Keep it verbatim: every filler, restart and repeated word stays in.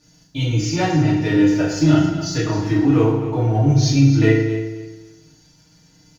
Inicialmente la estación se configuró como un simple